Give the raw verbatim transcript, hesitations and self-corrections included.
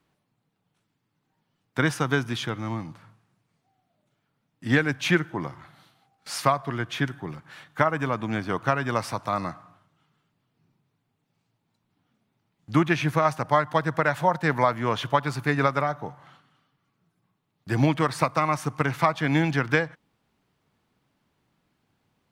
Trebuie să aveți discernământ. Ele circulă. Sfaturile circulă. Care de la Dumnezeu? Care de la Satana? Du-te și fă asta. Poate părea foarte evlavios și poate să fie de la dracu. De multe ori Satana se preface în înger de